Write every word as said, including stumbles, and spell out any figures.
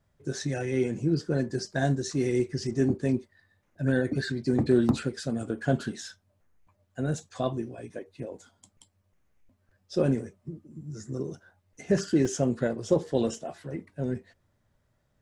the C I A, and he was going to disband the C I A because he didn't think America should be doing dirty tricks on other countries. And that's probably why he got killed. So anyway, this little history is some crap. It's so full of stuff, right? I mean,